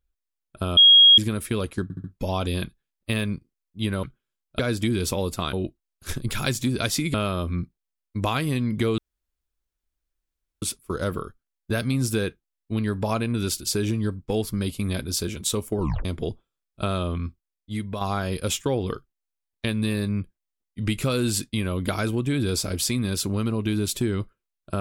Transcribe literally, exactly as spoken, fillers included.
Uh, he's going to feel like you're bought in. And, you know, guys do this all the time. Guys do. I see um, buy-in goes forever. That means that when you're bought into this decision, you're both making that decision. So, for example, um, you buy a stroller, and then because, you know, guys will do this. I've seen this. Women will do this too.